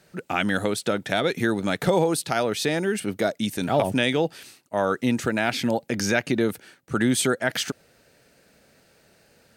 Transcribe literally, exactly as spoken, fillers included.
I'm your host, Doug Tabbitt, here with my co-host, Tyler Sanders. We've got Ethan Hello. Huffnagel, our international executive producer extra.